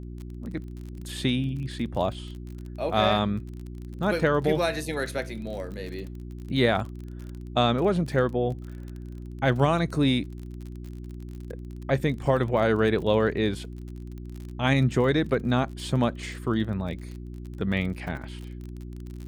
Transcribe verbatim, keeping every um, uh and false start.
like a C, C plus. Okay. Um, not but terrible. People at Disney were expecting more, maybe. Yeah. Um, it wasn't terrible. Ironically, I think part of why I rate it lower is I enjoyed it, but not so much for even like the main cast.